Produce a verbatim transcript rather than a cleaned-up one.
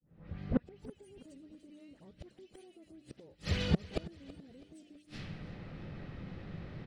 어떻게 살아가고 있고